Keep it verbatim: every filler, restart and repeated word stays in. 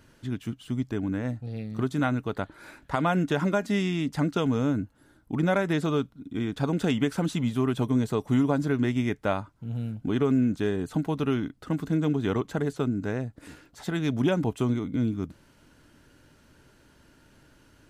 주, 주기 때문에 네. 그러진 않을 거다. 다만 이제 한 가지 장점은 우리나라에 대해서도 자동차 이백삼십이조를 적용해서 구율 관세를 매기겠다. 음흠. 뭐 이런 이제 선포들을 트럼프 행정부에서 여러 차례 했었는데 사실 이게 무리한 법 적용이거든요.